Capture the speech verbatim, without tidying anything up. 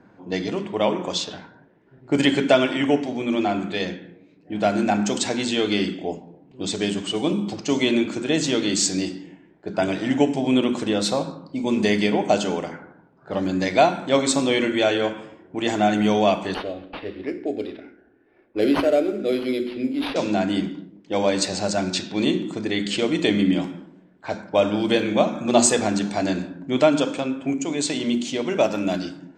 내게로 돌아올 것이라. 그들이 그 땅을 일곱 부분으로 나누되 유다는 남쪽 자기 지역에 있고 요셉의 족속은 북쪽에 있는 그들의 지역에 있으니 그 땅을 일곱 부분으로 그려서 이곳 내게로 가져오라. 그러면 내가 여기서 너희를 위하여 우리 하나님 여호와 앞에서 대비를 뽑으리라. 레위 사람은 너희 중에 분깃이 없나니 여호와의 제사장 직분이 그들의 기업이 됨이며 갓과 루벤과 므낫세 반지파는 요단 저편 동쪽에서 이미 기업을 받았나니